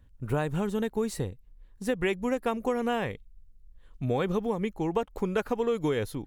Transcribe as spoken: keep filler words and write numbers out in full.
ড্ৰাইভাৰজনে কৈছে যে ব্ৰেকবোৰে কাম কৰা নাই। মই ভাবো আমি ক'ৰবাত খুন্দা খাবলৈ গৈ আছো।